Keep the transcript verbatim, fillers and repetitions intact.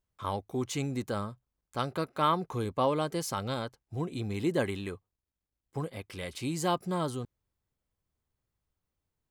हांव कोचिंग दितां तांकां काम खंय पावलां तें सांगात म्हूण ईमेली धाडिल्ल्यो, पूण एकल्याचीय जाप ना आजून.